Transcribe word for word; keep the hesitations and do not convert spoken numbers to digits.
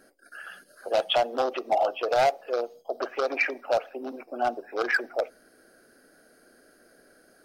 و چند موج مهاجرت، خب بسیاریشون فارسی نمی‌کنن، بسیاریشون فارسی